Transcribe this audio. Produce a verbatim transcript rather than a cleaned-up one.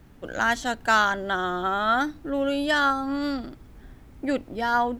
ราชการนะรู้หรือยังหยุดยาว